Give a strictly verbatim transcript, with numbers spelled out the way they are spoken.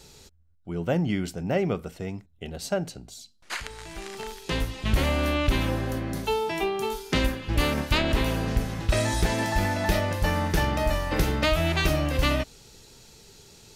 We'll then use the name of the thing in a sentence.